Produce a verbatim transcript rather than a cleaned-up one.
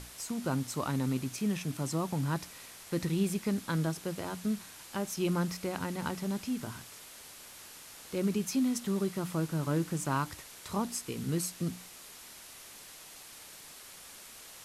Zugang zu einer medizinischen Versorgung hat, wird Risiken anders bewerten als jemand, der eine Alternative hat. Der Medizinhistoriker Volker Rölke sagt, trotzdem müssten